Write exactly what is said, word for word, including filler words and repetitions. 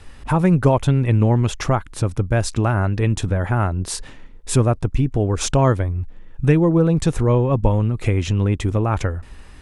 Having gotten enormous tracts of the best land into their hands, so that the people were starving, they were willing to throw a bone occasionally to the latter.